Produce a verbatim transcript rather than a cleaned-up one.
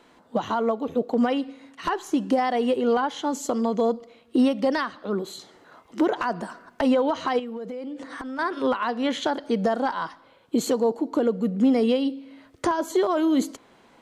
waxaa lagu xukumay xabsi gaaraya ilaa shan sannadood iyo ganaax culus. Burcadda ayaa waxa ay wadeen hanaan lacagyo sharci darro ah isagoo ku kala gudbinayay taasi oo